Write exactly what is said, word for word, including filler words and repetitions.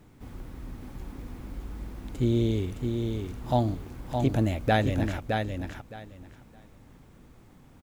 ที่ที่ห้องที่แผนกได้เลยนะครับได้เลยนะครับได้เลยนะครับ